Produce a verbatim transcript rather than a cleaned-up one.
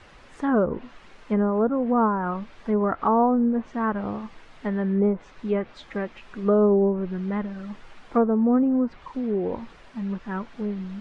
So, in a little while, they were all in the saddle, and the mist yet stretched low over the meadow, for the morning was cool and without wind.